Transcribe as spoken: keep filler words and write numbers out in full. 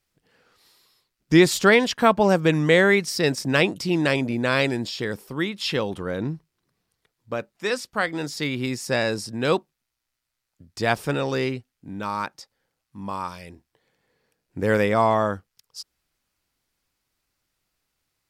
The estranged couple have been married since nineteen ninety-nine and share three children. But this pregnancy, he says, nope, definitely not mine. There they are.